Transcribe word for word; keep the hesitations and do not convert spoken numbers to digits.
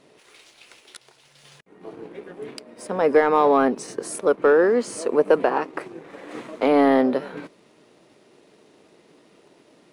So my grandma wants slippers with a back and